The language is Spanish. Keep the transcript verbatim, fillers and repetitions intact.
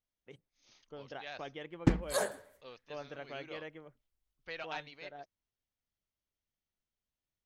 Contra Hostias. cualquier equipo que juegue. Hostias, contra cualquier duro. equipo. Pero contra... a nivel...